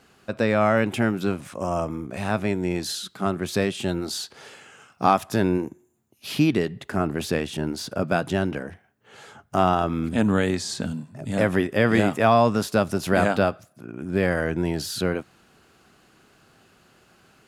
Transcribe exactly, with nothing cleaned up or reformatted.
But they are in terms of um, having these conversations, often heated conversations about gender. Um, and race and yeah. every, every, yeah. all the stuff that's wrapped yeah. up there in these sort of